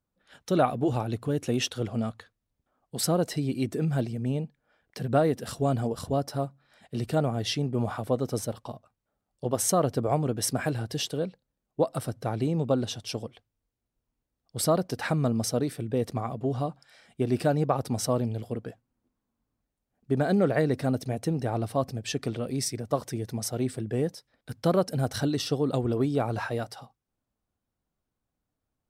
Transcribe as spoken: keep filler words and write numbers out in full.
طلع أبوها على الكويت ليشتغل هناك، وصارت هي إيد أمها اليمين ترباية إخوانها وإخواتها اللي كانوا عايشين بمحافظة الزرقاء. وبس صارت بعمر بسمح لها تشتغل وقفت تعليم وبلشت شغل، وصارت تتحمل مصاريف البيت مع أبوها يلي كان يبعت مصاري من الغربة. بما أنه العيلة كانت معتمدة على فاطمة بشكل رئيسي لتغطية مصاريف البيت، اضطرت إنها تخلي الشغل أولوية على حياتها.